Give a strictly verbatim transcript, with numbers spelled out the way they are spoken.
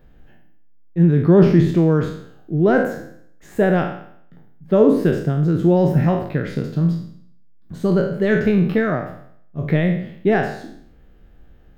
in the grocery stores, let's set up those systems as well as the healthcare systems so that they're taken care of. Okay? Yes,